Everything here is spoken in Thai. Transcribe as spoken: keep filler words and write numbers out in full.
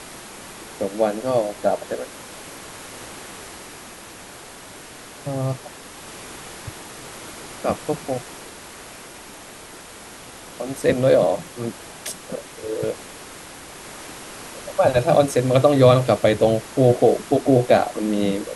สองวันก็กลับใช่ไหมเอ่อกลับก็คงออนเซ็นด้วยเหรออืมเออไม่แต่ถ้าออนเซ็นมันก็ต้องย้อนกลับไปตรงฟูโกะฟูกูโอกะมันมี